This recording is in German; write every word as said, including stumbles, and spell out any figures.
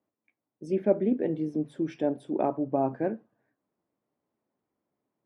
Sie verblieb in diesem Zustand zu Abu Bakr.